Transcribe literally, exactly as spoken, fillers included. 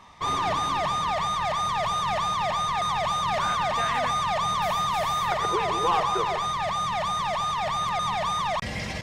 We lost them.